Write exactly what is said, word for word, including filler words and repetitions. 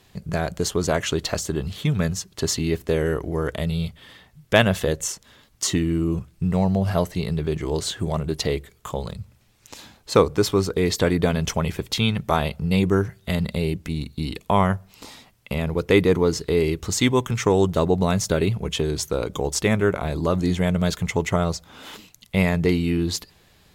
that this was actually tested in humans to see if there were any benefits to normal, healthy individuals who wanted to take choline. So this was a study done in twenty fifteen by NABER, N A B E R. And what they did was a placebo-controlled double-blind study, which is the gold standard. I love these randomized controlled trials. And they used